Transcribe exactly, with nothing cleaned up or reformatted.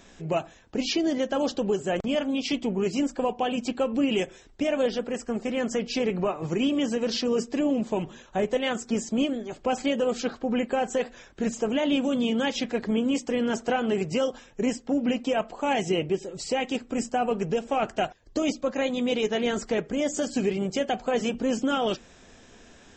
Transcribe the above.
Причины для того, чтобы занервничать, у грузинского политика были. Первая же пресс-конференция Черикба в Риме завершилась триумфом, а итальянские СМИ в последовавших публикациях представляли его не иначе, как министра иностранных дел Республики Абхазия, без всяких приставок де-факто. То есть, по крайней мере, итальянская пресса суверенитет Абхазии признала.